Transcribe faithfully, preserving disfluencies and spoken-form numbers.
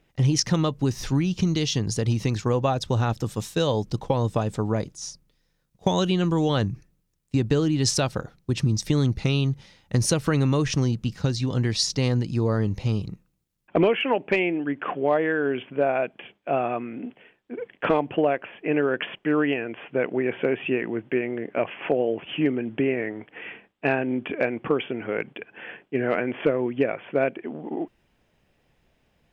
and he's come up with three conditions that he thinks robots will have to fulfill to qualify for rights. Quality number one, the ability to suffer, which means feeling pain and suffering emotionally because you understand that you are in pain. Emotional pain requires that um, complex inner experience that we associate with being a full human being and and personhood, you know. And so, yes, that